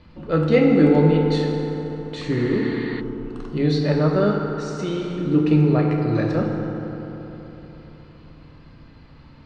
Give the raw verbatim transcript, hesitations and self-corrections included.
Again, we will need to use another C looking like letter.